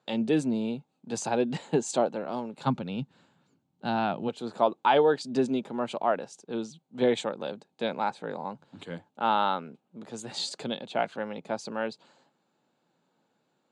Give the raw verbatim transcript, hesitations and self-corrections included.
and Disney decided to start their own company, uh, which was called iWorks Disney Commercial Artist. It was very short-lived. Didn't last very long. Okay. Um, because they just couldn't attract very many customers.